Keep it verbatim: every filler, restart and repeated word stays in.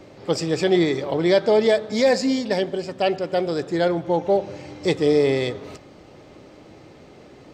Conciliación obligatoria, y allí las empresas están tratando de estirar un poco este,